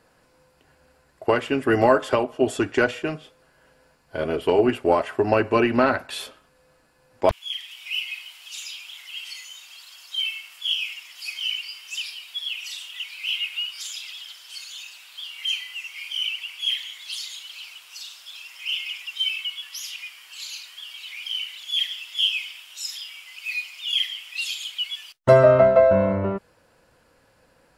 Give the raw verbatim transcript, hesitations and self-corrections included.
Questions, remarks, helpful suggestions? And as always, watch for my buddy Max. Bye.